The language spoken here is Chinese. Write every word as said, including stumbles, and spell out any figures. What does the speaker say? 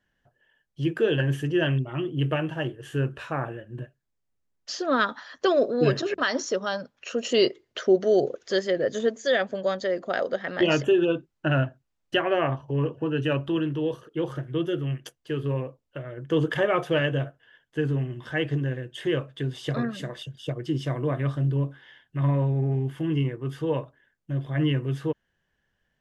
一个人实际上狼一般它也是怕人的。是吗？但我我就是蛮喜欢出去徒步这些的，就是自然风光这一块，我都还蛮喜欢。对啊，这个呃，加拿大或或者叫多伦多有很多这种，就是说呃，都是开发出来的这种 hiking 的 trail，就是小小嗯小小径小路啊，有很多，然后风景也不错，那环境也不错。